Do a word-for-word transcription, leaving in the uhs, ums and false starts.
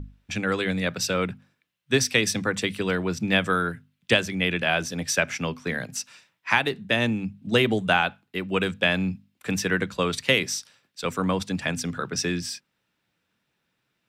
mentioned earlier in the episode, this case in particular was never designated as an exceptional clearance. Had it been labeled that, it would have been considered a closed case. So for most intents and purposes,